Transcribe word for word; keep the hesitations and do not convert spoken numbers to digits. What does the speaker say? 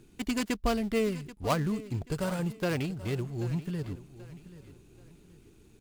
నిజాయితీగా చెప్పాలంటే, వాళ్ళు ఇంతగా రాణిస్తారని నేను ఊహించలేదు.